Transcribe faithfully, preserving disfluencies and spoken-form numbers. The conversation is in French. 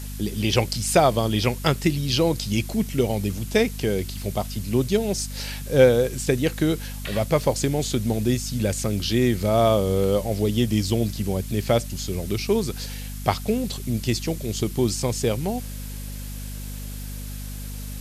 les, les gens qui savent, hein, les gens intelligents qui écoutent le rendez-vous tech, euh, qui font partie de l'audience. Euh, c'est-à-dire qu'on ne va pas forcément se demander si la cinq G va euh, envoyer des ondes qui vont être néfastes ou ce genre de choses. Par contre, une question qu'on se pose sincèrement,